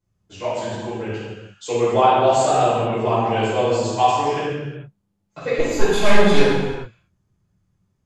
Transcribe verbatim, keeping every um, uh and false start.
drops into coverage. So we've like lost that element with Landry as well as his pass rushing. I think it's a change of